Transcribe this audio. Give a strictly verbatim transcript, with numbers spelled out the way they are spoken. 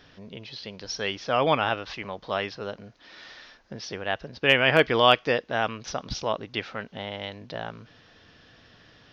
interesting to see. So I want to have a few more plays with it and, and see what happens. But anyway, I hope you liked it. Um, something slightly different, and um,